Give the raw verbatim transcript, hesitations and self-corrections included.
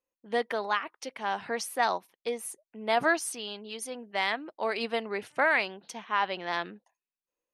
The Galactica herself is never seen using them or even referring to having them.